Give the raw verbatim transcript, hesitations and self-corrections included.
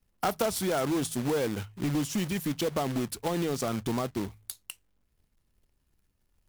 After suya roast well, e go sweet if you chop am with onions and tomato.